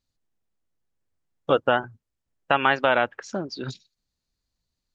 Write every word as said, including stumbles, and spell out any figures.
Pô, tá, tá mais barato que Santos, viu?